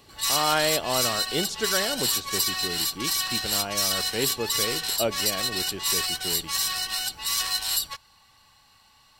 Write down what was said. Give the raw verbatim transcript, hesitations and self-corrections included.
eye on our Instagram, which is fifty-two eighty Geeks. Keep an eye on our Facebook page, again, which is fifty-two eighty Geeks.